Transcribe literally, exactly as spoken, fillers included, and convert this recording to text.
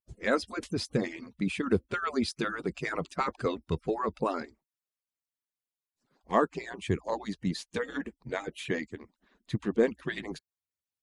As with the stain, be sure to thoroughly stir the can of top coat before applying. Our can should always be stirred, not shaken, to prevent creating